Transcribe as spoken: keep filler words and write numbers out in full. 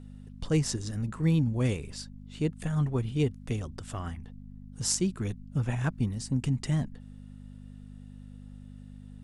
places and the green ways, she had found what he had failed to find, the secret of happiness and content.